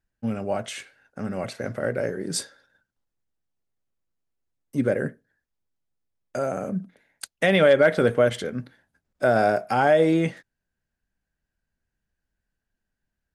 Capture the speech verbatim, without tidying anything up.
I'm gonna watch. I'm gonna watch Vampire Diaries. You better. Um, anyway, back to the question. Uh, I